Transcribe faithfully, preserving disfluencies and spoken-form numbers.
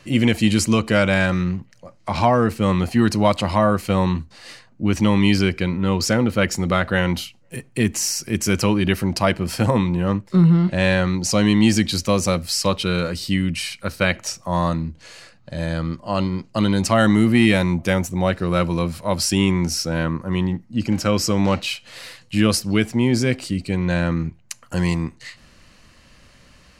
Even if you just look at um, a horror film, if you were to watch a horror film with no music and no sound effects in the background, it's it's a totally different type of film, you know? Mm-hmm. Um, so, I mean, music just does have such a, a huge effect on um, on on an entire movie and down to the micro level of, of scenes. Um, I mean, you, you can tell so much just with music. You can, um, I mean...